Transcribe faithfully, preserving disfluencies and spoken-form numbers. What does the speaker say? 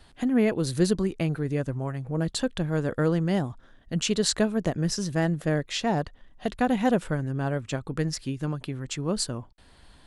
Henriette was visibly angry the other morning when I took to her the early mail, and she discovered that Missus Van Varick Shad had got ahead of her in the matter of Jacobinski, the monkey virtuoso.